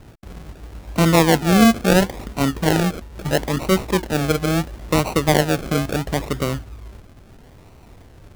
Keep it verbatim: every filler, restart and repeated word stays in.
A magazine read on times that insisted on living where survival seemed impossible.